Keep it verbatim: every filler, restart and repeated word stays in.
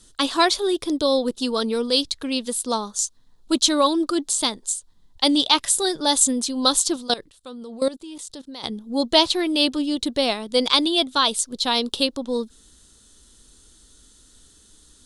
I heartily condole with you on your late grievous loss, with your own good sense, and the excellent lessons you must have learnt from the worthiest of men will better enable you to bear than any advice which I am capable of.